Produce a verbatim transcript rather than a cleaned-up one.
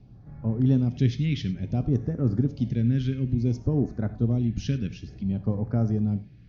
O ile na wcześniejszym etapie te rozgrywki trenerzy obu zespołów traktowali przede wszystkim jako okazję na